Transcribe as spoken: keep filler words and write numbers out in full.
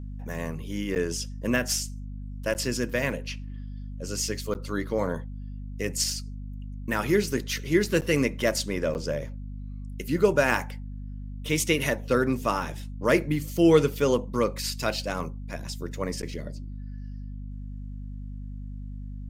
man. He is, and that's that's his advantage as a six foot three corner. It's now here's the here's the thing that gets me though, Zay. If you go back, K-State had third and five right before the Phillip Brooks touchdown pass for twenty-six yards.